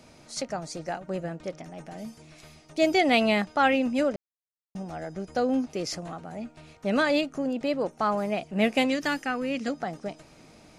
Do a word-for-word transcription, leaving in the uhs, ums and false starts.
စစ်ကောင်စီကဝေဖန်ပြစ်တင်လိုက်ပါတယ်။ပြင်သစ်နိုင်ငံပါရီမြို့မှုမှာတော့လူသုံးဦးသေဆုံးသွားပါတယ်။မြန်မာအရေးကူညီပေးဖို့ပါဝင်တဲ့အမေရိကန်မျိုးသားကာကွယ်ရေးလုပ်ပိုင်ခွင့်